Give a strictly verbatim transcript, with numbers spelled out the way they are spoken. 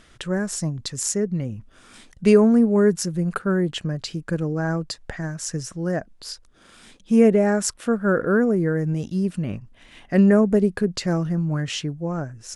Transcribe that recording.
dressing to Sidney, the only words of encouragement he could allow to pass his lips. He had asked for her earlier in the evening, and nobody could tell him where she was.